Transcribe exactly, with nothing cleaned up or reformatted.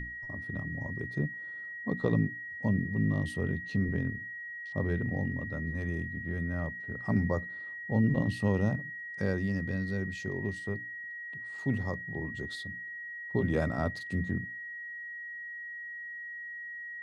filan muhabbeti. Bakalım on, bundan sonra kim benim haberim olmadan nereye gidiyor, ne yapıyor. Ama bak, ondan sonra eğer yine benzer bir şey olursa full haklı olacaksın. Full yani artık, çünkü